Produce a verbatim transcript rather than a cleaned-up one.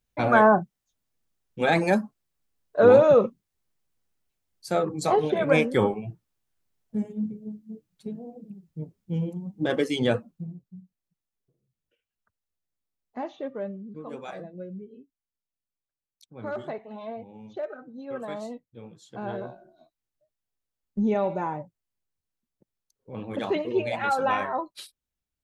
Anh À, mà. người Anh á? Ủa, Ừ. sao Ed giọng lại nghe Sheeran. kiểu bài bài gì nhỉ? Ed Sheeran Tôi không nhiều phải bài là người Mỹ. không phải người Mỹ. Perfect nè, Ồ, Shape of You Perfect, nè. đúng, Shape of You. Ờ, nhiều bài. Còn hồi nhỏ tôi có nghe Thinking một Out số bài. Loud.